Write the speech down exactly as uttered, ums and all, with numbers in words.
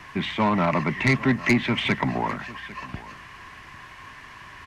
is sawn out of a tapered piece of sycamore.